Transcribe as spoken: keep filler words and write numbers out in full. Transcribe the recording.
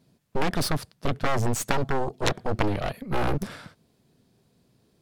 Microsoft drukt wel zijn stempel op OpenAI. Uh,